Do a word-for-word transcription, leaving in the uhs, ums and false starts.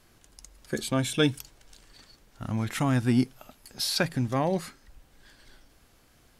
Fits nicely. And we'll try the second valve.